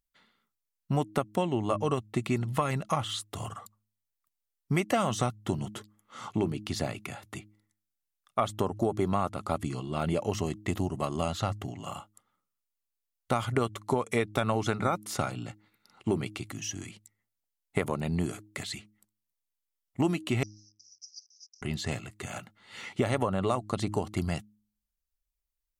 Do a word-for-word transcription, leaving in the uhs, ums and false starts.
Mutta polulla odottikin vain Astor. Mitä on sattunut? Lumikki säikähti. Astor kuopi maata kaviollaan ja osoitti turvallaan satulaa. Tahdotko, että nousen ratsaille? Lumikki kysyi. Hevonen nyökkäsi. Lumikki hevonen selkään ja hevonen laukkasi kohti mettä.